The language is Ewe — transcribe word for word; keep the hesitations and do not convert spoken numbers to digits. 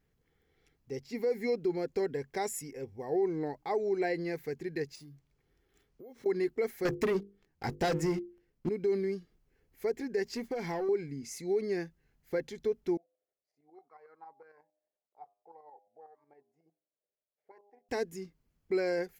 Detsiveviwo dometɔ ɖeka si eʋuawo lɔ̃ awu lae nye fetridetsi. Woƒonɛ kple fetri, atadi, nudoŋui. Fetridetsi ƒe hawo li siwo nye fetritoto si wogayɔna be akplɔbɔmedi, fetritadi kple